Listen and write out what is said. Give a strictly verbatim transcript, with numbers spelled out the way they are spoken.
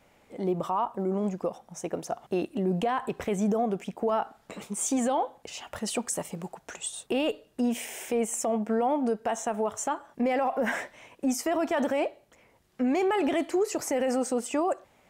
les bras le long du corps, c'est comme ça. Et le gars est président depuis quoi, six ans? J'ai l'impression que ça fait beaucoup plus. Et il fait semblant de pas savoir ça. Mais alors, euh, il se fait recadrer, mais malgré tout, sur ses réseaux sociaux,